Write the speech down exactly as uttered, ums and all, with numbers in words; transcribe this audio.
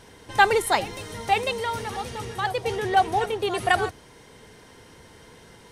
Tamilisai pending లో ఉన్న మొత్తం పది బిల్లుల్లో మూడింటిని ప్రభుత్వం